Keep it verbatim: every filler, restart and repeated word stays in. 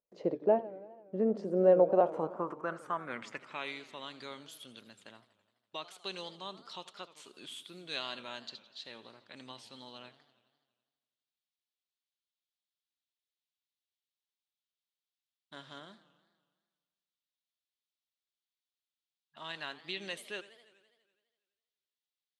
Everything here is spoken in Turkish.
içeriklerin çizimlerine o kadar takıldıklarını sanmıyorum. İşte Kayu'yu falan görmüşsündür mesela. Bugs Bunny ondan kat kat üstündü yani bence şey olarak, animasyon olarak. Aha. Aynen. Bir nesli